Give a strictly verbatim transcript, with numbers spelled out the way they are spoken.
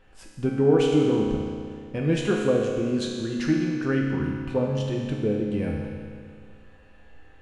The door stood open, and Mister Fledgeby's retreating drapery plunged into bed again.